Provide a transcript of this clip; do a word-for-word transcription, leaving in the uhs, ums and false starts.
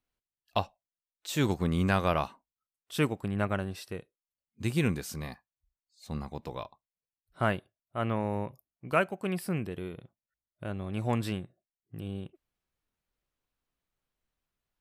あ、中国にいながら。中国にいながらにして。できるんですね。そんなことが。はい。あの、外国に住んでる、あの、日本人に、